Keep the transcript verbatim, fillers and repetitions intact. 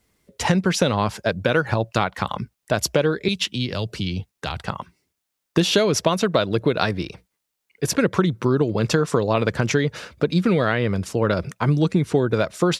ten percent off at better help dot com. That's better help dot com. This show is sponsored by Liquid I V. It's been a pretty brutal winter for a lot of the country, but even where I am in Florida, I'm looking forward to that first